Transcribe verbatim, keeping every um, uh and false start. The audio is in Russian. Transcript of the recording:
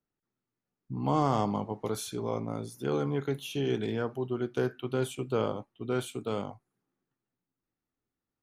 «Мама, — попросила она, — сделай мне качели, я буду летать туда-сюда, туда-сюда».